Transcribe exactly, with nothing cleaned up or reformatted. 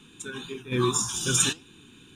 Davis